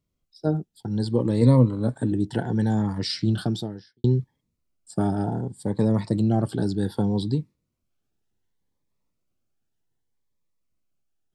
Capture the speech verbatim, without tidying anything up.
خمسة، فالنسبة قليلة والّا لأ اللي بيترقّى منها عشرين، خمسة وعشرين ف فكده محتاجين نعرف الأسباب، فاهم قصدي؟